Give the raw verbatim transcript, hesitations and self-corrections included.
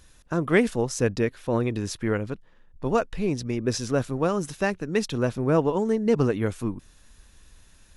"I'm grateful," said Dick, falling into the spirit of it. "But what pains me, Missus Leffingwell, is the fact that Mister Leffingwell will only nibble at your food."